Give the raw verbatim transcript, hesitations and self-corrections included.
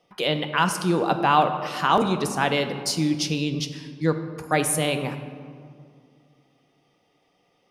and ask you about how you decided to change your pricing